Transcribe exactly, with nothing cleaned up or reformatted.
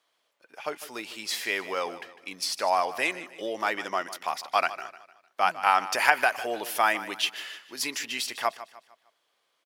hopefully he's farewelled in style then, or maybe the moment's passed. I don't know. But um, to have that Hall of Fame, which was introduced a couple...